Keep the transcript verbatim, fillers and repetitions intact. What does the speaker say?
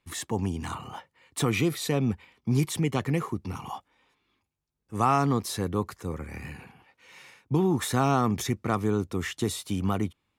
vzpomínal. Co živ jsem, nic mi tak nechutnalo. Vánoce, doktore. Bůh sám připravil to štěstí maličkým